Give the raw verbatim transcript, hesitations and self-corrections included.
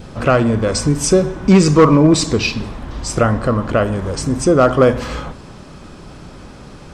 krajnje desnice, izborno uspešnim strankama krajnje desnice. Dakle,